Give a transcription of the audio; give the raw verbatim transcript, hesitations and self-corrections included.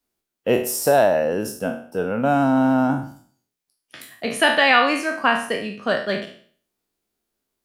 it says, da, da, da, da. Except I always request that you put like